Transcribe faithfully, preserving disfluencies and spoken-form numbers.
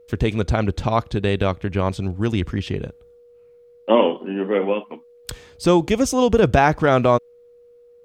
for taking the time to talk today, Doctor Johnson. Really appreciate it. Oh, you're very welcome. So give us a little bit of background on